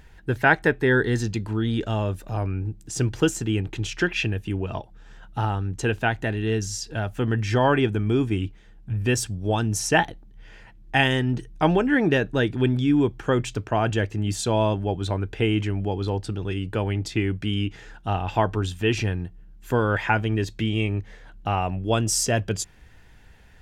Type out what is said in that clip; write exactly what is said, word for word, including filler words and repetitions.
The fact that there is a degree of um, simplicity and constriction, if you will, um, to the fact that it is, uh, for the majority of the movie, this one set. And I'm wondering that, like, when you approached the project and you saw what was on the page and what was ultimately going to be uh, Harper's vision for having this being um, one set, but